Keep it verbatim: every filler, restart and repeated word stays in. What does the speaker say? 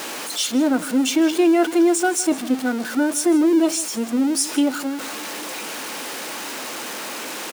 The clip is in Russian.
членов и учреждений Организации Объединенных Наций мы достигнем успеха.